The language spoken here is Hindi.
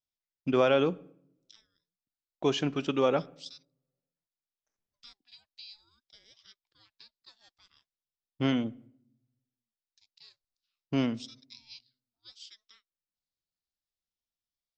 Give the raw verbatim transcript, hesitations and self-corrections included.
दोबारा दो। क्वेश्चन पूछो दोबारा। हम्म। हम्म।